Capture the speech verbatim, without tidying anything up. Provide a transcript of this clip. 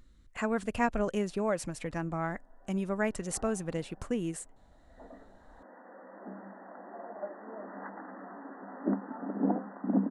However, the capital is yours, Mister Dunbar, and you've a right to dispose of it as you please.